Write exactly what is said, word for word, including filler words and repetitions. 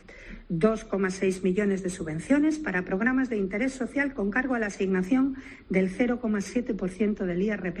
dos coma seis millones de subvenciones para programas de interés social con cargo a la asignación del cero coma siete por ciento del I R P